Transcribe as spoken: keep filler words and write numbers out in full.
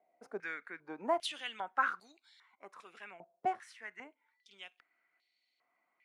que de, que de naturellement, par goût, être vraiment persuadé qu'il n'y a